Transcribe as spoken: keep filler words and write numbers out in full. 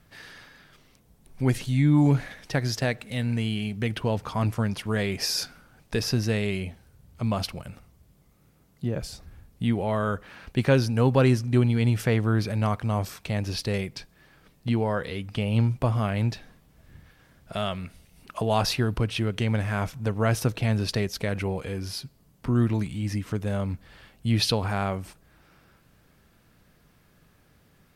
With you, Texas Tech, in the Big twelve conference race, this is a a must-win. Yes. You are, because nobody's doing you any favors and knocking off Kansas State, you are a game behind. Um, a loss here would put you a game and a half. The rest of Kansas State's schedule is brutally easy for them. You still have